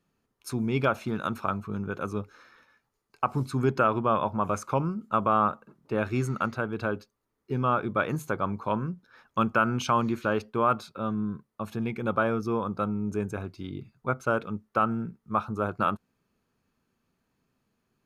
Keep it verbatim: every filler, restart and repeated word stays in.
zu mega vielen Anfragen führen wird. Also ab und zu wird darüber auch mal was kommen, aber der Riesenanteil wird halt immer über Instagram kommen und dann schauen die vielleicht dort ähm, auf den Link in der Bio so und dann sehen sie halt die Website und dann machen sie halt eine Anfrage.